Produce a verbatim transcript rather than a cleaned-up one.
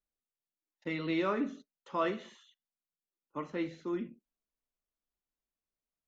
Theuluoedd, toes, porthaethwy.